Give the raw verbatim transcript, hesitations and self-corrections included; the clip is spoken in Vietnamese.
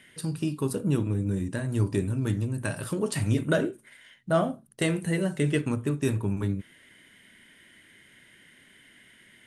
trong khi có rất nhiều người người ta nhiều tiền hơn mình nhưng người ta lại không có trải nghiệm đấy. Đó thì em thấy là cái việc mà tiêu tiền của mình